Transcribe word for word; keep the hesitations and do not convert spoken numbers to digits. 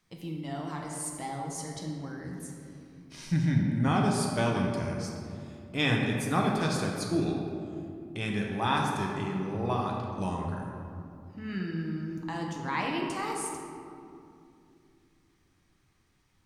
If you know how to spell certain words. Not a spelling test. And it's not a test at school. And it lasted a lot longer. Hmm, a driving test?